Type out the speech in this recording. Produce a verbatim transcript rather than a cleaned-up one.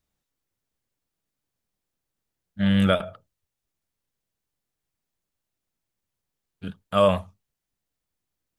مم، لا. اه.